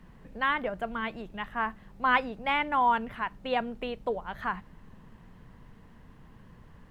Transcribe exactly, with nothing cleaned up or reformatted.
หน้าเดี๋ยวจะมาอีกนะคะมาอีกแน่นอนค่ะเตรียมตีตั๋วค่ะ